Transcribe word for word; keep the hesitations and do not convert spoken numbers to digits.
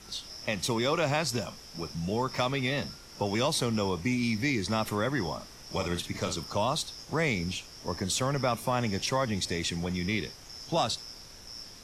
and Toyota has them, with more coming in. But we also know a B E V is not for everyone, whether it's because of cost, range, or concern about finding a charging station when you need it. Plus,